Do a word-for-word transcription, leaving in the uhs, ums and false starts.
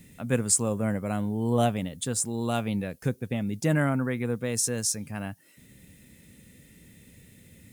a bit of a slow learner, but I'm loving it. Just loving to cook the family dinner on a regular basis and kind of